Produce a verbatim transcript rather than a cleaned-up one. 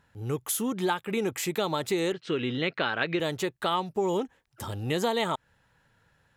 नकसूद लांकडी नक्षीकामाचेर चलिल्लें कारागिरांचें काम पळोवन धन्य जालें हांव.